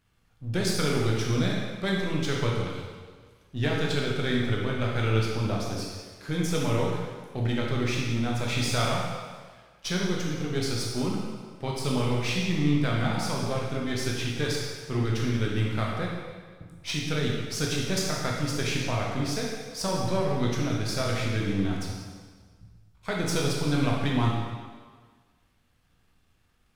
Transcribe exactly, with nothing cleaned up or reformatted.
Despre rugăciune pentru începători. Iată cele trei întrebări la care răspund astăzi. Când să mă rog? Obligatoriu și dimineața și seara? Ce rugăciuni trebuie să spun? Pot să mă rog și din mintea mea sau doar trebuie să citesc rugăciunile din carte? Și trei. Să citesc acatiste și paraclise sau doar rugăciunea de seară și de dimineață? Haideți să răspundem la prima